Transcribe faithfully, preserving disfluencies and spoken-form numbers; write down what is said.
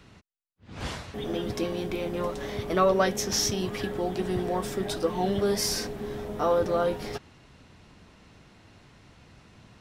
My name is Damian Daniel, and I would like to see people giving more food to the homeless. I would like